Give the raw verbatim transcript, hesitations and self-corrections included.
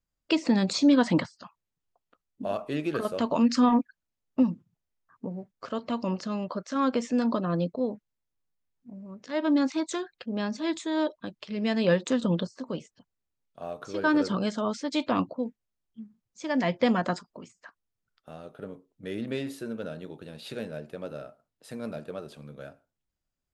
일기 쓰는 취미가 생겼어. 뭐 아, 일기를 써? 그렇다고 엄청, 응, 뭐 그렇다고 엄청 거창하게 쓰는 건 아니고, 어, 짧으면 세 줄, 길면 세 줄, 아, 길면은 열 줄 정도 쓰고 있어. 아, 그걸 시간을 그럼, 정해서 쓰지도 않고, 음, 시간 날 때마다 적고 있어. 아, 그러면 매일매일 쓰는 건 아니고 그냥 시간이 날 때마다, 생각날 때마다 적는 거야?